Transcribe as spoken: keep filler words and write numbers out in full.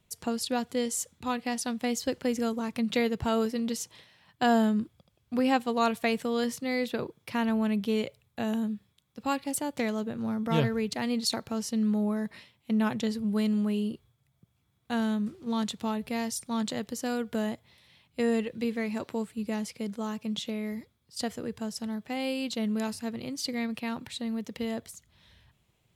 post about this podcast on Facebook, please go like and share the post. And just, um, we have a lot of faithful listeners, but kind of want to get um the podcast out there a little bit more, broader yeah. reach. I need to start posting more and not just when we um launch a podcast, launch an episode, but it would be very helpful if you guys could like and share stuff that we post on our page. And we also have an Instagram account, Pursuing with the Pips.